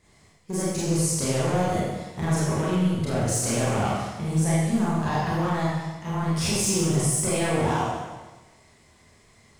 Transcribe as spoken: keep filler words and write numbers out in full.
He's like, do you stay oil? And I was like, well, what do you mean, do I have a stairwell? And he's like, you know, I, I wanna, I wanna kiss you in a stairwell.